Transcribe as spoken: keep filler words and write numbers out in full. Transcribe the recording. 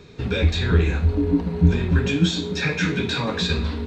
Bacteria. They produce tetrodotoxin,